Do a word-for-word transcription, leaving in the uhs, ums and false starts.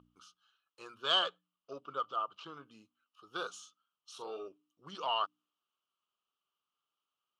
And that opened up the opportunity for this. So we are